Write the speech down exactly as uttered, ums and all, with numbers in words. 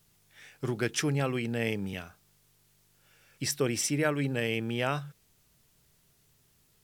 Rugăciunea lui Neemia. Istorisirea lui Neemia,